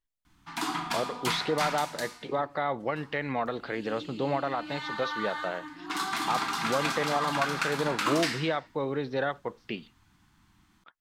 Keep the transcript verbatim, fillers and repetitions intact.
और उसके बाद आप एक्टिवा का वन टेन मॉडल खरीद रहे हो, उसमें दो मॉडल आते हैं, एक सौ दस भी आता है, आप वन टेन वाला मॉडल खरीद रहे हो, वो भी आपको एवरेज दे रहा है फोर्टी।